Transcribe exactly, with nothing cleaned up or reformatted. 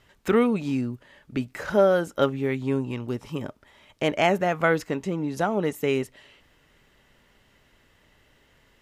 through you because of your union with him. And as that verse continues on, it says,